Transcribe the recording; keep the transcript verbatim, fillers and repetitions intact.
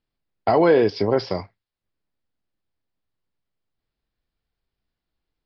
Ah ouais, c'est vrai ça.